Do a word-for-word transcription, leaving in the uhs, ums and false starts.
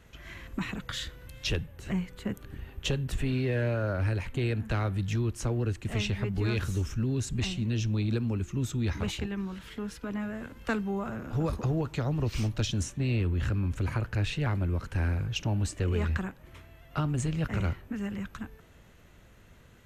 ما حرقش. تشد ايه تشد تشد في هالحكايه نتاع فيديو تصورت كيفاش ايه يحبوا ياخذوا فلوس باش ايه ينجموا يلموا الفلوس ويحرقوا باش يلموا الفلوس. انا طلبوا هو هو كي عمره ثمانية عشر سنه ويخمم في الحرقه، شو يعمل وقتها؟ شنو مستواه؟ يقرا. اه مازال يقرا. ايه مازال يقرا.